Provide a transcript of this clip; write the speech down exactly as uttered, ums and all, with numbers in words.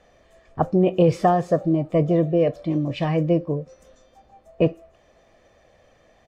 अपने एहसास, अपने तजुर्बे, अपने मुशाहिदे को एक